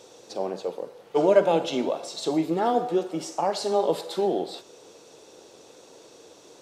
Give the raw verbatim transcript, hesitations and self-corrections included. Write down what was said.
so on and so forth. But what about G W A S? So we've now built this arsenal of tools